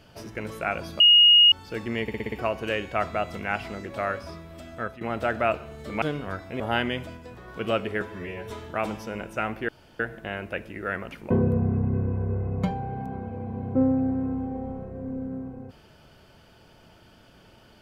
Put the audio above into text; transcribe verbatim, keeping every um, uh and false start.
This is going to satisfy. So give me a call today to talk about some National guitars. Or if you want to talk about the Robinson or anything behind me, we'd love to hear from you. Robinson at Sound Pure, and thank you very much for watching.